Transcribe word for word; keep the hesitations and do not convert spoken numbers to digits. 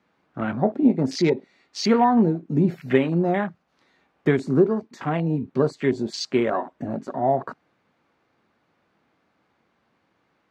And I'm hoping you can see it. See along the leaf vein there? There's little tiny blisters of scale, and it's all